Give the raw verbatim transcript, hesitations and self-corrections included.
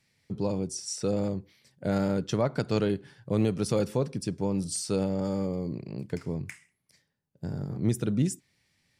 плавать с э, чувак, который... Он мне присылает фотки, типа он с... Э, как его? Э, мистер Бист.